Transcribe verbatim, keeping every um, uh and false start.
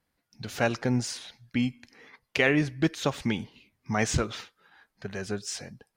The falcon's beak carries bits of me, myself, the desert said.